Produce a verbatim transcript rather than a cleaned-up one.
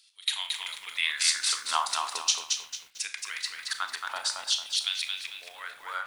We can't put up with the innocence of not not children. It's a great expanded personality, expanding for more and more.